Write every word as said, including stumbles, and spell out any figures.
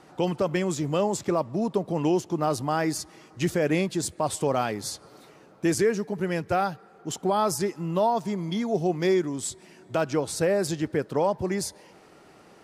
como também os irmãos que labutam conosco nas mais diferentes pastorais. Desejo cumprimentar os quase nove mil romeiros da Diocese de Petrópolis